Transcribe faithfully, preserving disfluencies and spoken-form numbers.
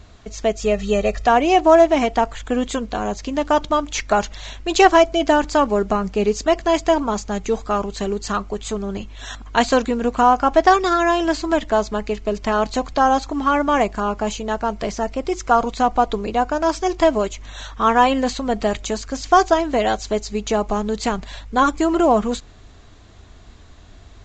Եւ երեք տարի է որևէ հետաքրքրություն տարածքի նկատմամբ չկար, մինչև հայտնի դարձավ, որ բանկերից մեկն այստեղ մասնաճյուղ կառուցելու ցանկություն ունի։ Այսօր Գյումրու քաղաքապետարանը հանրային լսում էր կազմակերպել, թե արդյոք տարածքում հարմար է քաղաքաշինական տեսակետից կառուցապատում իրականացնել, թե ոչ։ Հանրային լսումը դեռ չսկսված, այն վերածվեց վիճաբանության։ Նախ Գյումրու օրհուստ